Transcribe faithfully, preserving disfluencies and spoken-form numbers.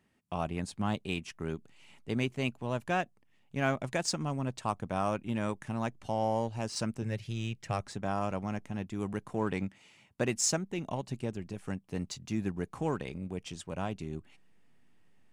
audience, my age group, they may think, well, I've got, you know, I've got something I want to talk about, you know, kind of like Paul has something that he talks about. I want to kind of do a recording, but it's something altogether different than to do the recording, which is what I do.